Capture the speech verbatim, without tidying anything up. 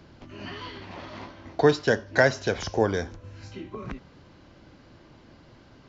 костя кастя в школе